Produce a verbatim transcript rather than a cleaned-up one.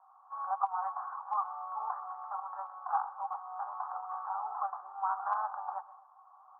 Karena kemarin waktu syuting Samudra Cinta, so pasti kalian juga udah tahu bagaimana kegiatan